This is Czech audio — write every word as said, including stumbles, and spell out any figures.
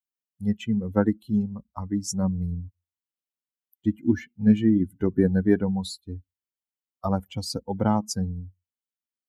něčím velikým a významným. Vždyť už nežijí v době nevědomosti, ale v čase obrácení.